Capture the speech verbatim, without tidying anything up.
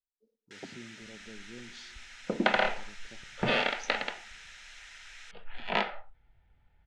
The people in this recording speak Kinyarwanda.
yashyinguraga benshi.